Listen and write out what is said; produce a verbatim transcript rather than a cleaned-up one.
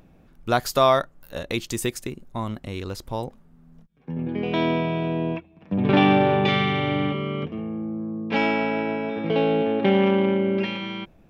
Blackstar uh, H T sixty on a Les Paul.